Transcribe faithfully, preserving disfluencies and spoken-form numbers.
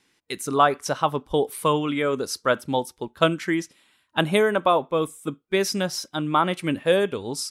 it's like to have a portfolio that spreads multiple countries, and hearing about both the business and management hurdles